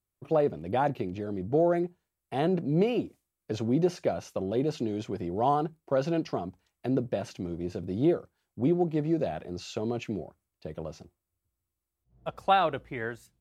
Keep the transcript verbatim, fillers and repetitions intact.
Klavan, the God King Jeremy Boring, and me as we discuss the latest news with Iran, President Trump, and the best movies of the year. We will give you that and so much more. Take a listen. A cloud appears